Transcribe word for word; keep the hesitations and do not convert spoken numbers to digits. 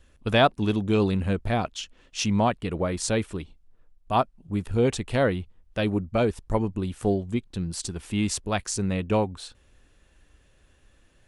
Without the little girl in her pouch, she might get away safely. But with her to carry, they would both probably fall victims to the fierce blacks and their dogs.